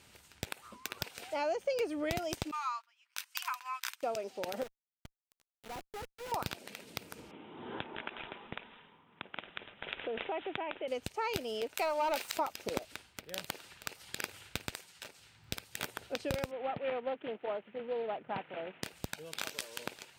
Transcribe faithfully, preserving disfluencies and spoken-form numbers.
Now this thing is really small, but you can see how long it's going for. That's just one. So despite the fact that it's tiny, it's got a lot of pop to it. Yeah. Which is what we were looking for, because we really like cracklers. We will talk about it a little.